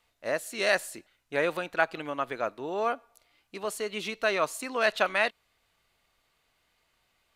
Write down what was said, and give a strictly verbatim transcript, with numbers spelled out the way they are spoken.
S S. E aí eu vou entrar aqui no meu navegador e você digita aí, ó, Silhouette América.